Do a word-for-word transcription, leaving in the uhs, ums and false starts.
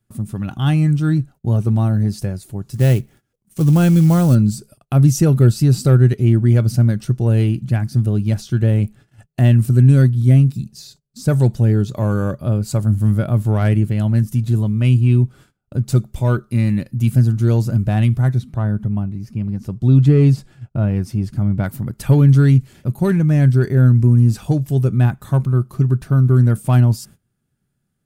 from an eye injury. We'll have to monitor his stats for today. For the Miami Marlins, Avisail Garcia started a rehab assignment at triple A Jacksonville yesterday. And for the New York Yankees, several players are uh, suffering from a variety of ailments. D J LeMahieu uh, took part in defensive drills and batting practice prior to Monday's game against the Blue Jays, uh, as he's coming back from a toe injury. According to manager Aaron Boone, he's hopeful that Matt Carpenter could return during their finals.